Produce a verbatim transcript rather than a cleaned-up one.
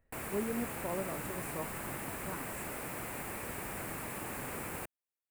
where you have fallen onto the soft grass.